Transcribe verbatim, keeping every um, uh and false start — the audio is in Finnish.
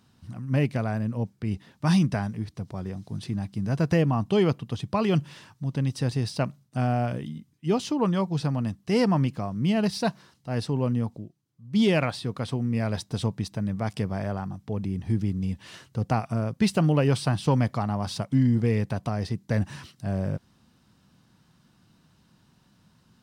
meikäläinen oppii vähintään yhtä paljon kuin sinäkin. Tätä teemaa on toivottu tosi paljon, mutta itse asiassa ää, jos sulla on joku semmoinen teema, mikä on mielessä, tai sulla on joku vieras, joka sun mielestä sopisi tänne Väkevä elämä -podiin hyvin, niin tota, ää, pistä mulle jossain somekanavassa Y V:tä tai sitten ää,